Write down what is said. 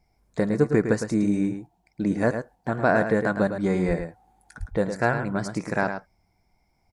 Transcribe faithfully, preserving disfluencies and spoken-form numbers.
Dan itu bebas dilihat tanpa ada tambahan biaya. Dan sekarang nih Mas dikerap